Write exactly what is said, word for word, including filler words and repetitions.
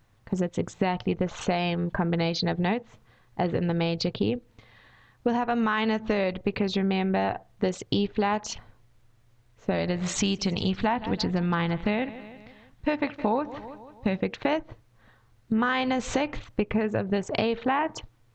because it's exactly the same combination of notes as in the major key. We'll have a minor third because remember this E flat, so it is a C to an E flat, which is a minor third. Perfect fourth, perfect fifth, minor sixth because of this A flat,